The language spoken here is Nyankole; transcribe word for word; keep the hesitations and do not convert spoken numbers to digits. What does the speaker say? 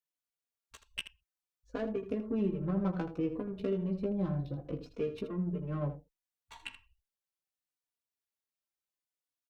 Sabiti ehwire maama akateeka omuceeri n'ekyenyanja ekiteekire omu binyoobwa.